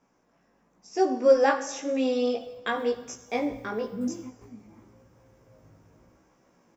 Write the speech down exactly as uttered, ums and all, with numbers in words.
Subbulakshmi, Amit and Amit.